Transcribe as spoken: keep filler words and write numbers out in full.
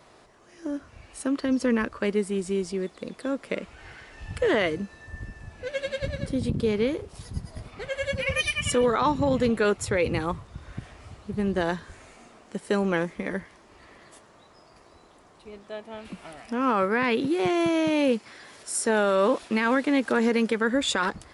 Well, sometimes they're not quite as easy as you would think. Okay, good. Did you get it? So we're all holding goats right now. Even the the filmer here. Did you get it that time? All right. All right, yay! So now we're gonna go ahead and give her her shot.